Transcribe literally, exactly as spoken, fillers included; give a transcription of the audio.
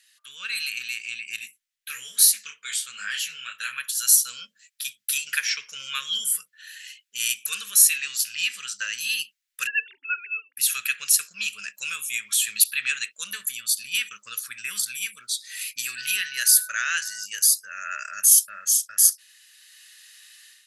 ator, ele, ele, ele, ele trouxe para o personagem uma dramatização que, que encaixou como uma luva. E quando você lê os livros daí, por exemplo, isso foi o que aconteceu comigo, né? Como eu vi os filmes primeiro, daí quando eu vi os livros, quando eu fui ler os livros, e eu li ali as frases e as, as, as, as